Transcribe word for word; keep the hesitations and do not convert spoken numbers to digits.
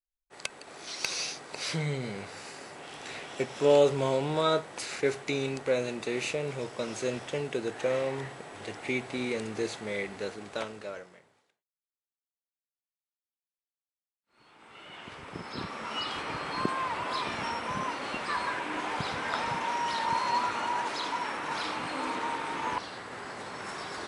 Hmm. It was Muhammad the fifteenth presentation who consented to the term of the treaty, and this made the Sultan government.